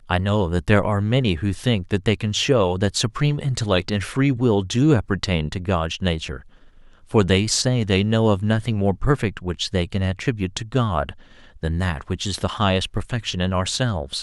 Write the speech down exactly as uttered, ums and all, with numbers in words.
I know that there are many who think that they can show that supreme intellect and free will do appertain to God's nature, for they say they know of nothing more perfect which they can attribute to God than that which is the highest perfection in ourselves.